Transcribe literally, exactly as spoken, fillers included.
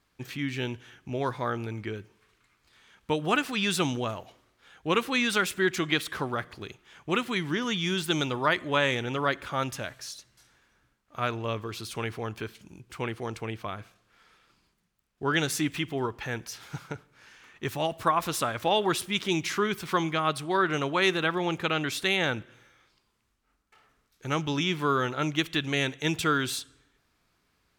confusion, more harm than good. But what if we use them well? What if we use our spiritual gifts correctly? What if we really use them in the right way and in the right context? I love verses twenty-four and fifteen, twenty-four and twenty-five. We're going to see people repent. If all prophesy, if all were speaking truth from God's word in a way that everyone could understand, an unbeliever, an ungifted man enters